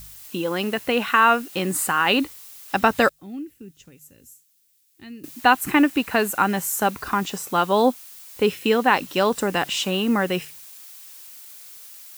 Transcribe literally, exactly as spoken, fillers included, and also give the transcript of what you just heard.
feeling that they have inside about their own food choices. And that's kind of because on this subconscious level, they feel that guilt or that shame, or they